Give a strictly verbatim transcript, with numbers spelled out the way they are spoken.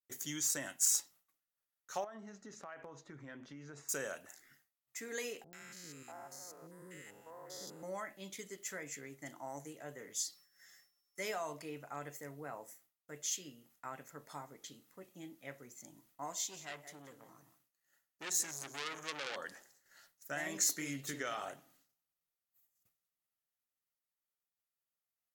a few cents. Calling his disciples to him, Jesus said, "Truly, more into the treasury than all the others. They all gave out of their wealth, but she, out of her poverty, put in everything, all she had to live on." This is the word of the Lord. Thanks be to God.